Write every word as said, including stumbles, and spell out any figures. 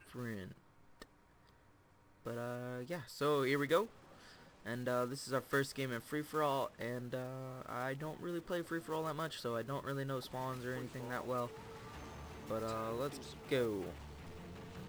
friend. But uh, yeah, so here we go. And uh, this is our first game in free-for-all, and uh, I don't really play free-for-all that much, so I don't really know spawns or anything that well. But uh, let's go.